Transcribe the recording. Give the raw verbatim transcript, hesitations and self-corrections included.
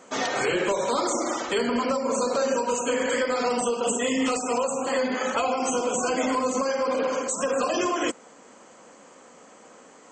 Тоқтаңыз, енді мұнда Мұрсатай Жолдасбеков деген ағамыз отыр, Сейіт Қасқабасов деген ағамыз отыр, Сәбит Оразбаев отыр. Сіздер қалай ойлайсыз?